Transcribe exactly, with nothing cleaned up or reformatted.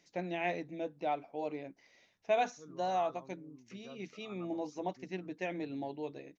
مستني عائد مادي على الحوار يعني. فبس حلو ده آه، على أعتقد العموم في بجد في أنا منظمات كتير مبسوط جدا. بتعمل الموضوع ده يعني.